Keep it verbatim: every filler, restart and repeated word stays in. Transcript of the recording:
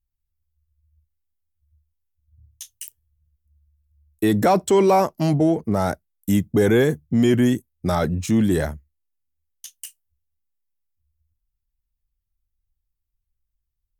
Ị gatụla mbụ na ikpere mmiri na Julia?